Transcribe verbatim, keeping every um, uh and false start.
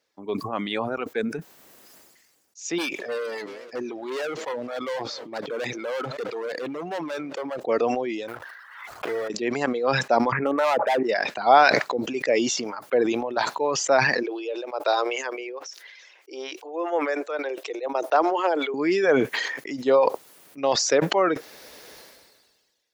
con tus amigos de repente. Sí, eh, el Wheel fue uno de los mayores logros que tuve. En un momento me acuerdo muy bien que yo y mis amigos estábamos en una batalla, estaba complicadísima, perdimos las cosas, el Wither le mataba a mis amigos y hubo un momento en el que le matamos al Wither y yo no sé por